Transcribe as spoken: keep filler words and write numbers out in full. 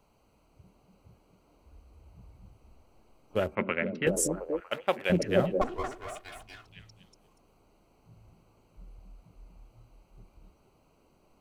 Wer verbrennt jetzt? Gott verbrennt, ja.